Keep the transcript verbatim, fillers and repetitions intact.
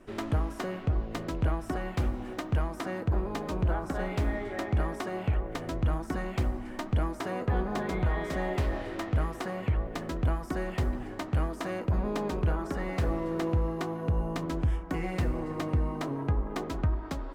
Danser, danser, danser, mmh, danser, danser, danser, danser, mmh, danser, danser, danser, danser, mmh, danser, oh, eh oh.